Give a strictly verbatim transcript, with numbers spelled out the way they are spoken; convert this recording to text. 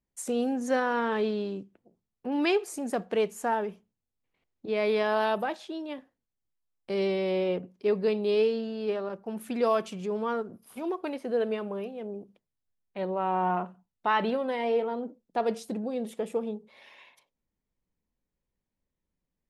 cinza e um meio cinza preto, sabe? E aí ela é baixinha. É, eu ganhei ela como filhote de uma de uma conhecida da minha mãe. A mi- Ela pariu, né? E ela não tava distribuindo os cachorrinhos.